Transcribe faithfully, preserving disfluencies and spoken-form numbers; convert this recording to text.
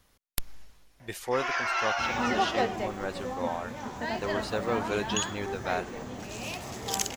Before the construction of the Shave Pond Reservoir, there were several villages near the valley.